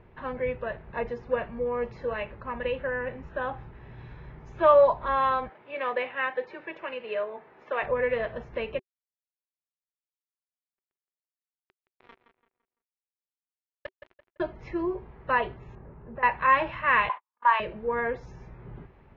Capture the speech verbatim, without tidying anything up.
hungry, but I just went more to like accommodate her and stuff. So, um, you know, they have the two for twenty deal. So I ordered a, a steak and took two bites that I had my worst